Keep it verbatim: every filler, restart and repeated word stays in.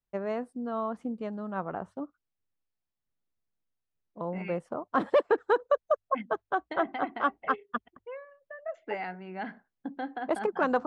¿Te ves no sintiendo un abrazo o un Eh, beso? No sé, amiga. Es que cuando